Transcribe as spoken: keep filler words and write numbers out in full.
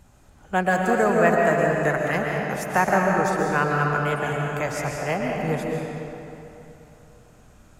La natura oberta d'Internet està revolucionant la manera en què s'aprèn i es viu.